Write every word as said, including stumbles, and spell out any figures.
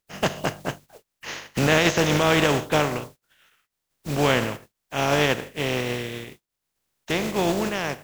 Nadie se animaba a ir a buscarlo. Bueno, a ver, eh, tengo una